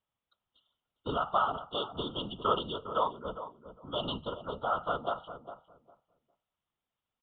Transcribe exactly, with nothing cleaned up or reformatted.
La parte dei venditori di hot dog venne interpretata da